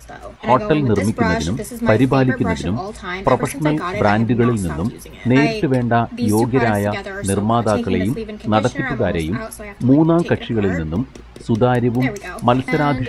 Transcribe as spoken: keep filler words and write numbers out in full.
hotel നിർമ്മിക്കുന്നതിനും പരിപാലിക്കുന്നതിനും professional ബ്രാൻഡുകളിൽ നിന്നും നേരിട്ട് വേണ്ട യോഗ്യരായ നിർമ്മാതാക്കളെയും നടത്തിപ്പുകാരെയും മൂന്നാം കക്ഷികളിൽ നിന്നും സുതാര്യവും മത്സരാധിഷ്ഠിത